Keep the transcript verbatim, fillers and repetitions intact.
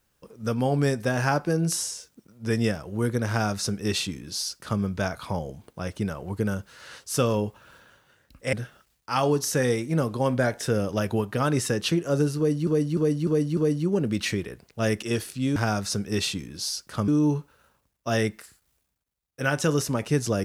The moment that happens, then yeah, we're going to have some issues coming back home. Like, you know, we're going to, so, and I would say, you know, going back to like what Gandhi said, treat others the way you, way you, way you, way you, way you want to be treated. Like if you have some issues come to like, and I tell this to my kids, like,